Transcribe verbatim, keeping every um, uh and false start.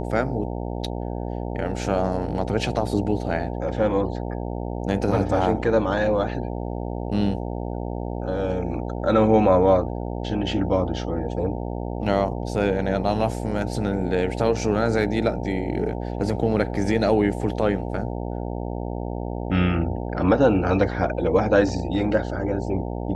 فاهم و... يعني مش ه- ما اعتقدش هتعرف تظبطها يعني. أنا فاهم قصدك. ان انت ما أنا فعشان هتع... كده معايا واحد. امم آم، أنا وهو مع بعض عشان نشيل بعض شوية، فاهم. اه بس يعني انا اعرف مثلا اللي بيشتغلوا شغلانه زي دي، لا دي لازم يكونوا مركزين قوي فول تايم، فاهم. امم عامة عندك حق، لو واحد عايز ينجح في حاجة لازم